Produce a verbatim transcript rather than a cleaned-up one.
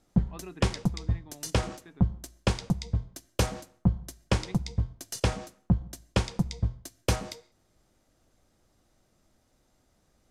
Otro trigger, solo tiene como un completo.